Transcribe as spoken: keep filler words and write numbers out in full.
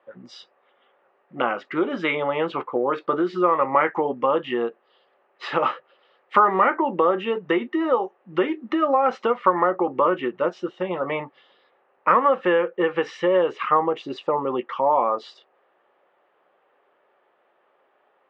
aliens. Not as good as Aliens, of course, but this is on a micro budget. So, for a micro budget, they did they did a lot of stuff for a micro budget. That's the thing. I mean, I don't know if it if it says how much this film really cost.